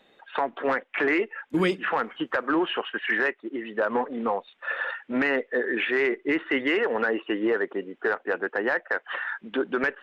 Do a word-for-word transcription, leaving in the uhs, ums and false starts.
cent points clés. Oui. Ils font un petit tableau sur ce sujet qui est évidemment immense. Mais euh, j'ai essayé, on a essayé avec l'éditeur Pierre de Taillac, de, de mettre